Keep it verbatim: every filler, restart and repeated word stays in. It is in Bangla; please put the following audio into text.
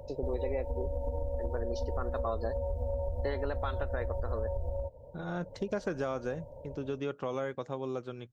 কিন্তু ওই জায়গায় একবারে মিষ্টি পানটা পাওয়া যায়, গেলে পানটা ট্রাই করতে হবে। আহ ঠিক আছে, যাওয়া যায়, কিন্তু যদিও ট্রলারের কথা বলার জন্য